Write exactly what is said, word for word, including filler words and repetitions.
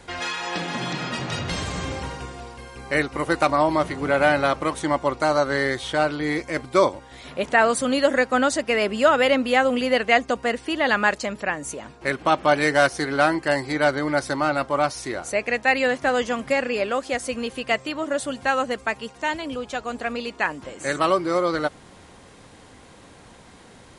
El profeta Mahoma figurará en la próxima portada de Charlie Hebdo. Estados Unidos reconoce que debió haber enviado un líder de alto perfil a la marcha en Francia. El Papa llega a Sri Lanka en gira de una semana por Asia. Secretario de Estado John Kerry elogia significativos resultados de Pakistán en lucha contra militantes. El Balón de Oro de la